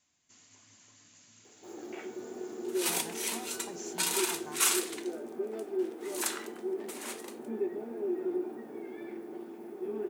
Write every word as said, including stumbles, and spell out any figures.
Спасибо, пока.